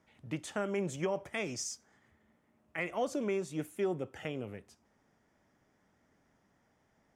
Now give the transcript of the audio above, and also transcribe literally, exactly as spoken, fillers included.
determines your pace. And it also means you feel the pain of it.